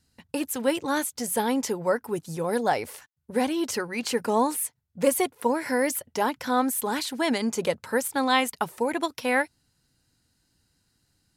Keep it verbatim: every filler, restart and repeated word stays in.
It's weight loss designed to work with your life. Ready to reach your goals? Visit forhers.com slash women to get personalized, affordable care